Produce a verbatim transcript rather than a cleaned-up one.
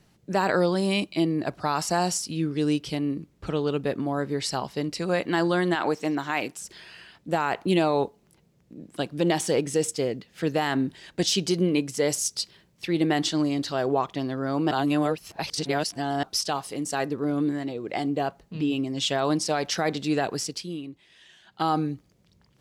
that early in a process, you really can put a little bit more of yourself into it. And I learned that within the Heights, that, you know, like Vanessa existed for them, but she didn't exist three-dimensionally until I walked in the room and stuff inside the room, and then it would end up mm. being in the show. And so I tried to do that with Satine. Um,